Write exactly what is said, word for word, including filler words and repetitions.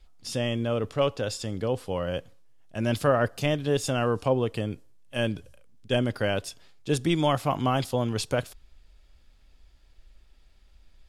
saying no to protesting, go for it. And then for our candidates and our Republican and Democrats, just be more mindful and respectful.